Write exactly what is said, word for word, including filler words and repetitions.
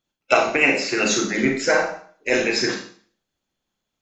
També se les utilitza en les